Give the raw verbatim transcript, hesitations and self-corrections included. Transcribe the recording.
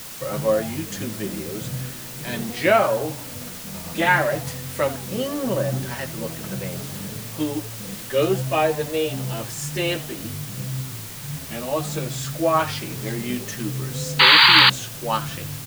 of our YouTube videos, and Joe Garrett from England, I had to look at the name, who goes by the name of Stampy, and also Squashy. They're YouTubers, Stampy and Squashy.